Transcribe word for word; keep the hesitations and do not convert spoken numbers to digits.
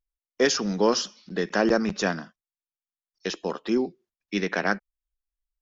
És un gos de talla mitjana, esportiu i de caràcter.